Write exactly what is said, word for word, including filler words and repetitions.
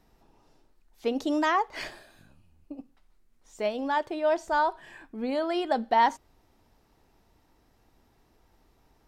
Thinking that, saying that to yourself, really the best